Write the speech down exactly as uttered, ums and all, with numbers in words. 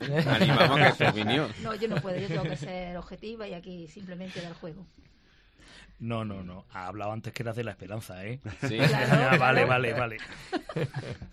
Animamos a que su opinión. No, yo no puedo, yo tengo que ser objetiva y aquí simplemente dar juego. No, no, no. Ha hablado antes que eras de la esperanza, ¿eh? Sí. Claro, ya, vale, claro. vale, vale.